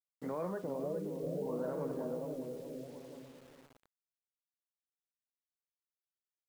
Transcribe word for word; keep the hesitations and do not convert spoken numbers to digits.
Enorme como volver a volver.